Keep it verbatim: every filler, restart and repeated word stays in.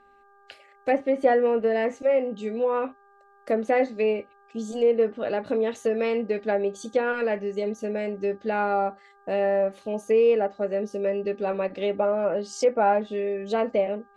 Pas spécialement de la semaine, du mois. Comme ça, je vais cuisiner le, la première semaine de plats mexicains, la deuxième semaine de plats euh, français, la troisième semaine de plats maghrébins. Je sais pas, je, j'alterne.